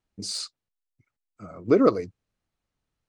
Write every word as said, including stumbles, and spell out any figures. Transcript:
It's, uh, literally